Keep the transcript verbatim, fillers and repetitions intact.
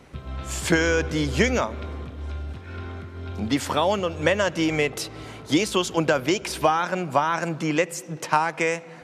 Für die Jünger, die Frauen und Männer, die mit Jesus unterwegs waren, waren die letzten Tage